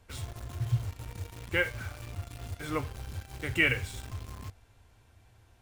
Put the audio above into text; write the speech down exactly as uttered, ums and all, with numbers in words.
¿Qué es lo que quieres?